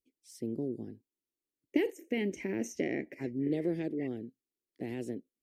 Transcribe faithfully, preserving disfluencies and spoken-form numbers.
single one. That's fantastic. I've never had one that hasn't